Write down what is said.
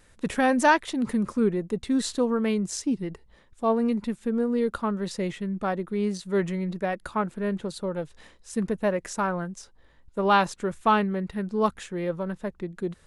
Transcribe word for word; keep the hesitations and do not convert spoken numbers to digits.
The transaction concluded, the two still remained seated, falling into familiar conversation, by degrees verging into that confidential sort of sympathetic silence, the last refinement and luxury of unaffected good